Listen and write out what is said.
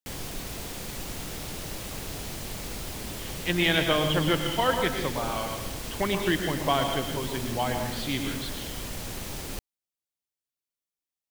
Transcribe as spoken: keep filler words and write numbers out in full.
In the N F L, in terms of targets allowed, twenty-three point five to opposing wide receivers.